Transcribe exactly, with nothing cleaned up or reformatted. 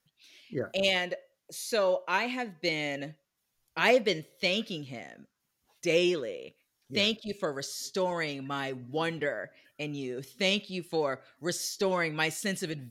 Yeah. And so I have been, I have been thanking him daily. Yeah. Thank you for restoring my wonder in you. Thank you for restoring my sense of